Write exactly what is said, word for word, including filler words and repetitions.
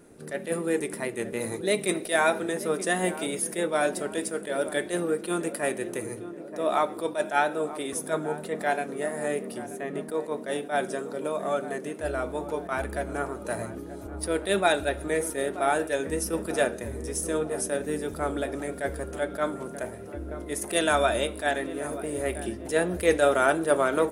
कटे हुए दिखाई देते हैं। लेकिन क्या आपने सोचा है कि इसके बाल छोटे छोटे और कटे हुए क्यों दिखाई देते हैं? तो आपको बता दूं कि इसका मुख्य कारण यह है कि सैनिकों को कई बार जंगलों और नदी तालाबों को पार करना होता है। छोटे बाल रखने से बाल जल्दी सूख जाते हैं, जिससे उन्हें सर्दी जुकाम लगने का खतरा कम होता है। इसके अलावा एक कारण यह भी है कि जंग के दौरान जवानों